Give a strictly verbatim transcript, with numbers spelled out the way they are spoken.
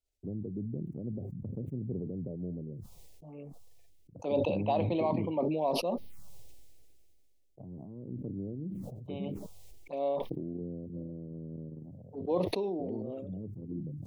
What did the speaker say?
جامده جدا، وانا بخاف من البروباجندا عموما يعني. طب انت انت عارف مين اللي معاكم في المجموعه صح؟ اه انتر ميامي اه و وبورتو و...